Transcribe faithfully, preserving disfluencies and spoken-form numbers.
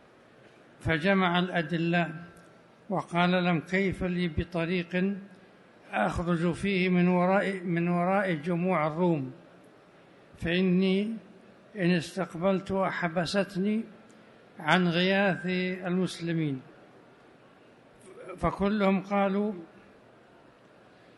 فجمع الأدلة وقال لهم: كيف لي بطريق أخرج فيه من وراء من وراء جموع الروم، فإني إن استقبلت وحبستني عن غياث المسلمين. فكلهم قالوا: